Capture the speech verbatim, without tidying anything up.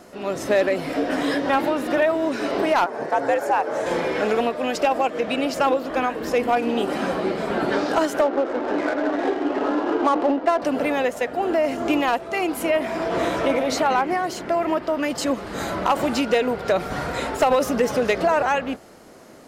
Atmosferei. Mi-a fost greu cu ea, ca adversar, pentru că mă cunoștea foarte bine și s-a văzut că n-am putut să-i fac nimic. Asta au făcut. M-a punctat în primele secunde, din neatenție, e greșeala mea și pe urmă tot meciul a fugit de luptă. S-a văzut destul de clar, arbitrii